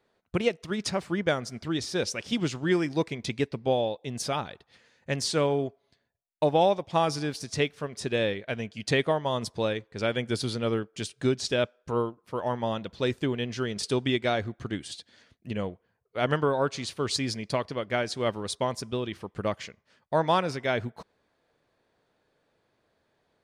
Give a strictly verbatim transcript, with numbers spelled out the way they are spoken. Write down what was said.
But he had three tough rebounds and three assists. Like, he was really looking to get the ball inside. And so, of all the positives to take from today, I think you take Armand's play, because I think this was another just good step for, for Armand to play through an injury and still be a guy who produced. You know, I remember Archie's first season, he talked about guys who have a responsibility for production. Armand is a guy who